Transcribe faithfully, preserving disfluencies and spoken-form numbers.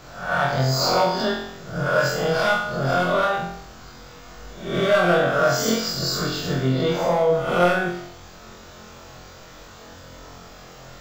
Atenção, resting up the line. You are going to press six to switch to the default mode.